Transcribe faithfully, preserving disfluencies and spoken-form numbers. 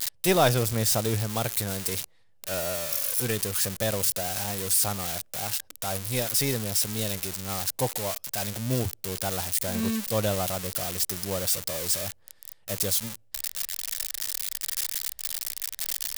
tilaisuus, missä oli yhden markkinointiyrityksen perustaja, ja hän just sanoi, että tämä on siitä mielessä mielenkiintoinen alas. Koko tämä niinku muuttuu tällä hetkellä mm. niinku todella radikaalisti vuodesta toiseen. Että jos